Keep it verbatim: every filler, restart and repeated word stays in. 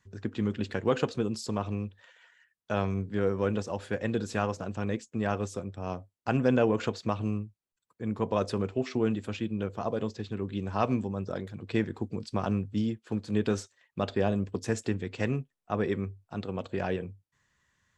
Es gibt die Möglichkeit, Workshops mit uns zu machen. Ähm, wir wollen das auch für Ende des Jahres und Anfang nächsten Jahres so ein paar Anwender-Workshops machen, in Kooperation mit Hochschulen, die verschiedene Verarbeitungstechnologien haben, wo man sagen kann, okay, wir gucken uns mal an, wie funktioniert das Material im Prozess, den wir kennen, aber eben andere Materialien.